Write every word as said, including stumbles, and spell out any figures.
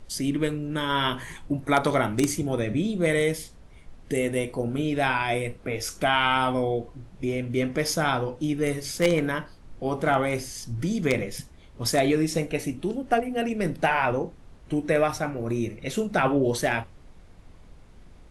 sirven una, un plato grandísimo de víveres, de, de comida, eh, pescado, bien, bien pesado, y de cena, otra vez, víveres. O sea, ellos dicen que si tú no estás bien alimentado, tú te vas a morir. Es un tabú, o sea,